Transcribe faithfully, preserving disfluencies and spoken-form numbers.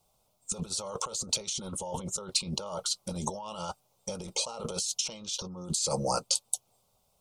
The bizarre presentation involving thirteen ducks, an iguana, and a platypus changed the mood somewhat.